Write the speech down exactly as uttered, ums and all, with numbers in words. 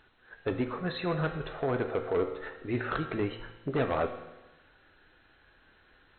Die Kommission hat mit Freude verfolgt, wie friedlich der Wahl